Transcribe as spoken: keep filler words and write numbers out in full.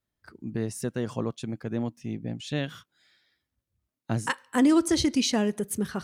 בסט היכולות שמקדם אותי בהמשך. אז... אני רוצה שתשאל את עצמך